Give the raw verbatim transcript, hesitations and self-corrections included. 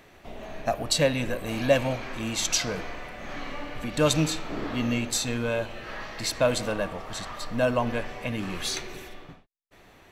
That will tell you that the level is true. If it doesn't, you need to uh, dispose of the level because it's no longer any use.